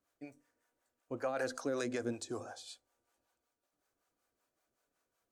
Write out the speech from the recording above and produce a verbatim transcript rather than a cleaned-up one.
what God has clearly given to us.